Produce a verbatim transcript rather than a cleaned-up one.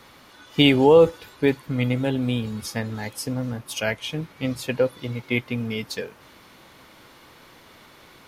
He worked with minimal means and maximum abstraction instead of imitating nature.